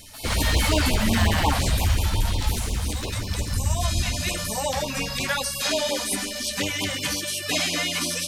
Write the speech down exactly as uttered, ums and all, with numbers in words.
Willkommen, wir aus Groß, ich will dich, ich will dich, ich